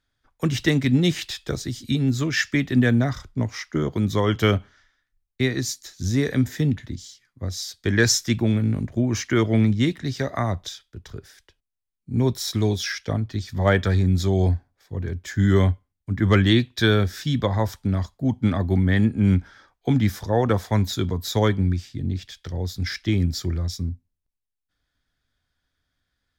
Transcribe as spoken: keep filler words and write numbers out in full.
Und ich denke nicht, dass ich ihn so spät in der Nacht noch stören sollte. Er ist sehr empfindlich, was Belästigungen und Ruhestörungen jeglicher Art betrifft. Nutzlos stand ich weiterhin so vor der Tür und überlegte fieberhaft nach guten Argumenten, um die Frau davon zu überzeugen, mich hier nicht draußen stehen zu lassen.